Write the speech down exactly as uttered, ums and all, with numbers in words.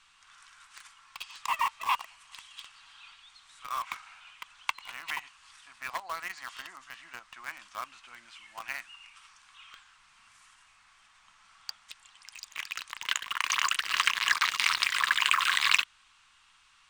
So, it'd be, it'd be a whole lot easier for you because you'd have two hands. I'm just doing this with one hand.